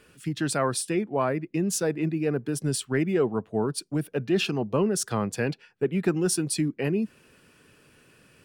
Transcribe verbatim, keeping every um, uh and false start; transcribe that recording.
features our statewide Inside Indiana Business radio reports with additional bonus content that you can listen to any